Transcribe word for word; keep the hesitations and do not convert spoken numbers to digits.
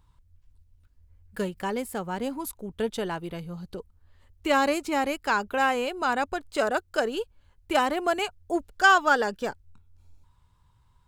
ગઈકાલે સવારે હું સ્કૂટર ચલાવી રહ્યો હતો ત્યારે જ્યારે કાગડાએ મારા પર ચરક કરી ત્યારે મને ઉબકા આવવા લાગ્યા.